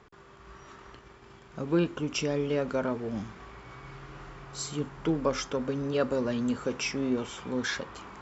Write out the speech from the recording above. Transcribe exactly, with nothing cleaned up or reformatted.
выключи аллегрову с ютуба чтобы не было и не хочу ее слышать